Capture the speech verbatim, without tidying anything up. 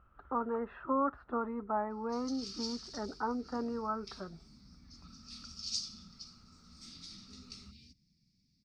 on a short story by Wayne Beach and Anthony Walton.